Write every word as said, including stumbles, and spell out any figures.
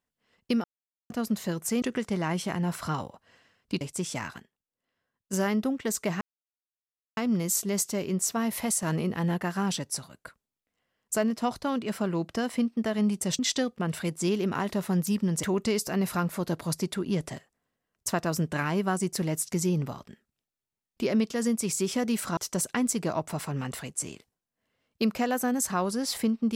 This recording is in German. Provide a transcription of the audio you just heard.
Im zweitausendvierzehn stückelte Leiche einer Frau, die sechzig Jahren. Sein dunkles Geheimnis lässt er in zwei Fässern in einer Garage zurück. Seine Tochter und ihr Verlobter finden darin die Zerstörung. Stirbt Manfred Seel im Alter von siebenundsechzig. Tote ist eine Frankfurter Prostituierte. zweitausenddrei war sie zuletzt gesehen worden. Die Ermittler sind sich sicher, die Frau ist das einzige Opfer von Manfred Seel. Im Keller seines Hauses finden die